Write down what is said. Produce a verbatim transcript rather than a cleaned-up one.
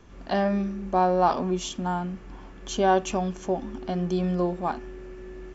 M Balakrishnan Chia Cheong Fook and Lim Loh Huat